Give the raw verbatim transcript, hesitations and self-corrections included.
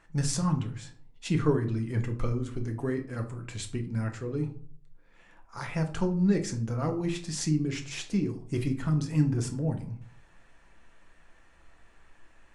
"Miss Saunders," she hurriedly interposed with a great effort to speak naturally, "I have told Nixon that I wish to see Mister Steele if he comes in this morning."